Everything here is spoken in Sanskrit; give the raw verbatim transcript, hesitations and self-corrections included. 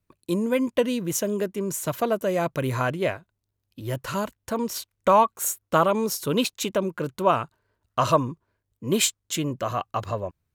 इन्वेन्टरीविसङ्गतिं सफलतया परिहार्य, यथार्थं स्टाक् स्तरं सुनिश्चितं कृत्वा अहं निश्चिन्तः अभवम्।